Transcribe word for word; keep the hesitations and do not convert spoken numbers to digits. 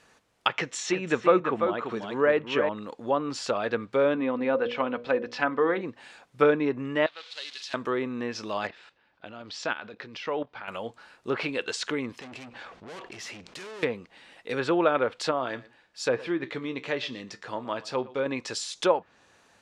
I could see the vocal mic with Reg on one side and Bernie on the other trying to play the tambourine. Bernie had never played the tambourine in his life, and I'm sat at the control panel looking at the screen thinking, what is he doing? It was all out of time, so through the communication intercom I told Bernie to stop